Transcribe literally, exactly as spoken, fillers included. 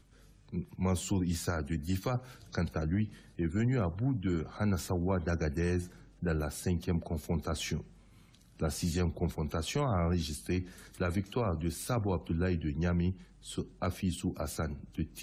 Mansour Issa de Difa, quant à lui, est venu à bout de Hanasawa d'Agadez dans la cinquième confrontation. La sixième confrontation a enregistré la victoire de Sabo Abdoulaye de Niamey sur Afizou Hassan de